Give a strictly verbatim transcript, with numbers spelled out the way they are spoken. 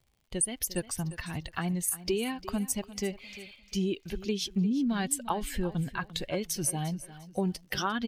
der Selbstwirksamkeit, eines der Konzepte, die wirklich niemals aufhören, aktuell zu sein und gerade